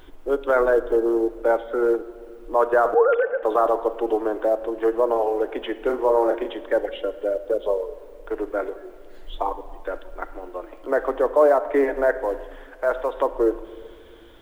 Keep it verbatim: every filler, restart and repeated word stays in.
ötven lejtőnyi per fő nagyjából az árakat tudom én, tehát úgy, hogy van, ahol egy kicsit több, van, ahol egy kicsit kevesebb, de ez a körülbelül számot mit el tudnak mondani. Meg hogyha kaját kérnek, vagy ezt azt, akkor ők